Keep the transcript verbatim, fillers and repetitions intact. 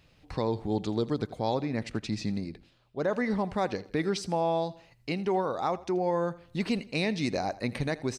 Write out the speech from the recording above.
pro who will deliver the quality and expertise you need. Whatever your home project, big or small, indoor or outdoor, you can Angie that and connect with